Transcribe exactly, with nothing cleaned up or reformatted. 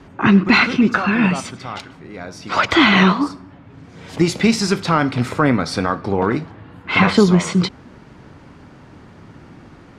I'm back in class. Photography as he what the hell? These pieces of time can frame us in our glory. I have to listen to